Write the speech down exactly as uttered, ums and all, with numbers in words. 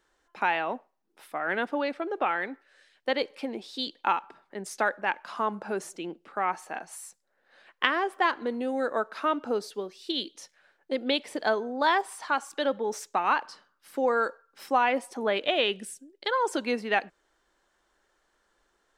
pile far enough away from the barn that it can heat up and start that composting process. As that manure or compost will heat, it makes it a less hospitable spot for flies to lay eggs, and also gives you that